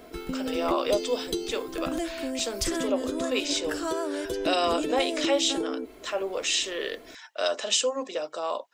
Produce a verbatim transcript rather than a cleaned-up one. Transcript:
可能要要做很久，对吧？甚至做到我退休。呃，那一开始呢，他如果是呃他的收入比较高，